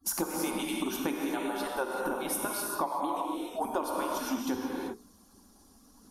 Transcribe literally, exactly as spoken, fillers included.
és que mirin i prospectin amb l'agenda d'entrevistes com mínim un dels països objectius.